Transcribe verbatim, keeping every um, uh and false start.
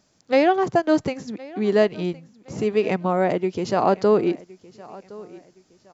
like you know last time those things we learn in civic and moral education although it